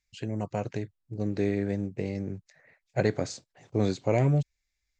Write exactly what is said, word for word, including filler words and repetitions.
en una parte donde venden arepas. Entonces paramos